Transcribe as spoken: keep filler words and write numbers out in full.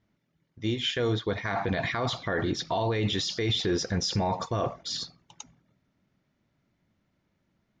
These shows would happen at house parties, all ages spaces and small clubs.